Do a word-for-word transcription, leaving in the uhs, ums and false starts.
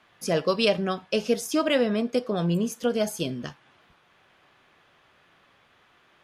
al gobierno, ejerció brevemente como ministro de Hacienda.